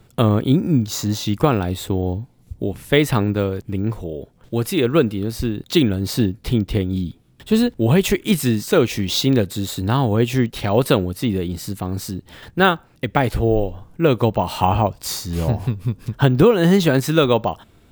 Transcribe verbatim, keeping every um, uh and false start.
呃，以饮食习惯来说，我非常的灵活。我自己的论点就是尽人事听天意，就是我会去一直摄取新的知识，然后我会去调整我自己的饮食方式。那哎，拜托，热狗堡好好吃哦，很多人很喜欢吃热狗堡。